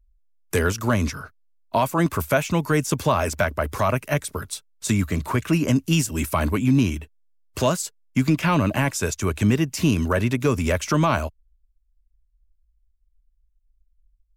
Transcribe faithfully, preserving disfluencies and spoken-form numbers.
There's Grainger, offering professional-grade supplies backed by product experts so you can quickly and easily find what you need. Plus, you can count on access to a committed team ready to go the extra mile